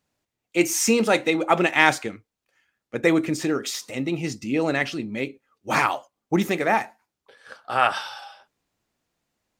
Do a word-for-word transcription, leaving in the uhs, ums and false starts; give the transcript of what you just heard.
It seems like they, I'm going to ask him, but they would consider extending his deal and actually make, wow. What do you think of that? Uh,